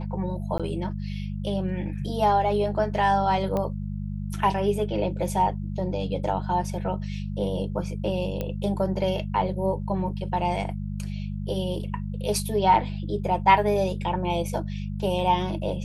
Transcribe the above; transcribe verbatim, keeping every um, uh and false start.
como un hobby, ¿no? Em, y ahora yo he encontrado algo a raíz de que la empresa donde yo trabajaba cerró, eh, pues eh, encontré algo como que para eh, estudiar y tratar de dedicarme a eso, que era